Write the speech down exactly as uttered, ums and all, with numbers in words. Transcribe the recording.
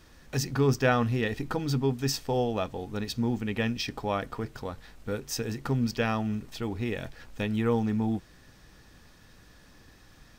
as it goes down here, if it comes above this four level, then it's moving against you quite quickly, but uh, as it comes down through here, then you're only moving